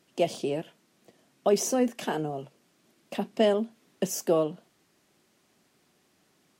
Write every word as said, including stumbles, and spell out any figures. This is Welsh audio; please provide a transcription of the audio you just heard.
Gellir, oesoedd canol, capel, ysgol.